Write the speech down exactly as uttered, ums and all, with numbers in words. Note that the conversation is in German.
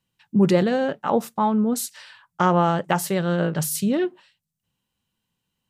Modelle aufbauen muss. Aber das wäre das Ziel.